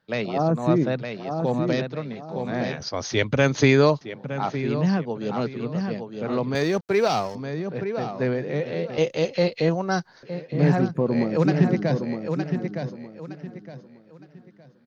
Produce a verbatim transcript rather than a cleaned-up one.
ley, eso ah, no sí. va a ser ley, ah, con sí. Petro ni con ah, eso. Siempre han sido, siempre han sido al gobierno, al gobierno. Pero los medios privados, medios este, privados, debe, eh, eh, eh, eh, es una, eh, es una crítica, es una crítica, es una crítica.